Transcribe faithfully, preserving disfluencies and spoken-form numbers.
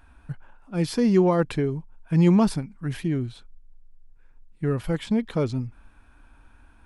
I say you are too, and you mustn't refuse. Your affectionate cousin,